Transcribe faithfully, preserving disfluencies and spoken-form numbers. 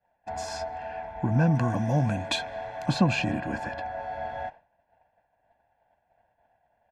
Remember a moment associated with it.